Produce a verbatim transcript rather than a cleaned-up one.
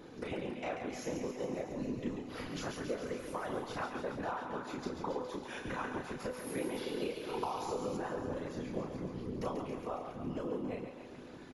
in every single thing that we do. Trust every final chapter that God wants you to go to. God wants you to finish it. Also, no matter what it is you want, don't give up. Knowing that